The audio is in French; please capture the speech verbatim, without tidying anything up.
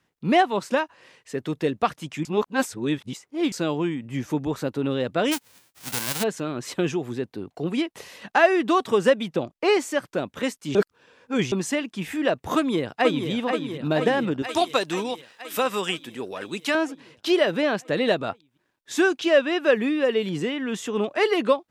Mais avant cela, cet hôtel particulier, dix rue du Faubourg Saint-Honoré à Paris, je donne l'adresse hein, si un jour vous êtes conviés, a eu d'autres habitants et certains prestigieux, comme celle qui fut la première à y vivre, à y vivre Madame à y, de Pompadour, favorite du roi Louis quinze, qui l'avait installée là-bas. Ce qui avait valu à l'Élysée le surnom élégant